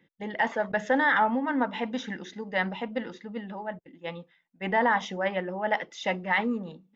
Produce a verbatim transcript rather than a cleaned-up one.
للأسف، بس أنا عمومًا ما باحبش الأسلوب ده، أنا باحب الأسلوب اللي هو ال يعني بدلع شوية، اللي هو لأ تشجعيني،